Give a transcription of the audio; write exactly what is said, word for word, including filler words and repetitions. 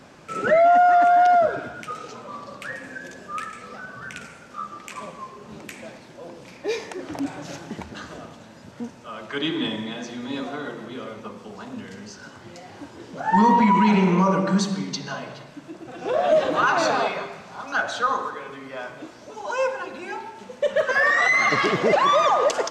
Uh, good evening. As you may have heard, we are the Blenders. We'll be reading Mother Gooseberry tonight. Actually, I'm not sure what we're going to do yet. Well, I have an idea.